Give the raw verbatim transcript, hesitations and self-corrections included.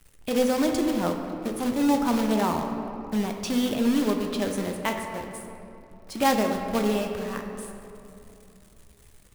It is only to be hoped that something will come of it all, and that T and you will be chosen as experts, together with Portier perhaps.